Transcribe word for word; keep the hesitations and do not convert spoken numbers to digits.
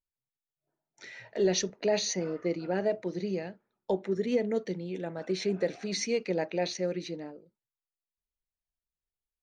La subclasse derivada podria o podria no tenir la mateixa interfície que la classe original.